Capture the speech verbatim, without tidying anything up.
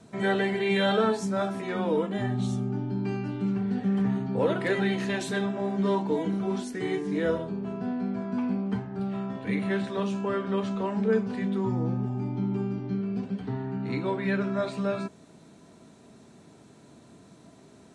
de alegría las naciones, porque riges el mundo con justicia, riges los pueblos con rectitud y gobiernas las